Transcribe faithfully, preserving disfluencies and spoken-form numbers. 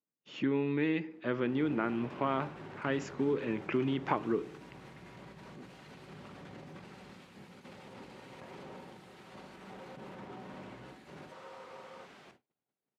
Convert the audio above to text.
Hume Avenue, Nan Hua High School and Cluny Park Road.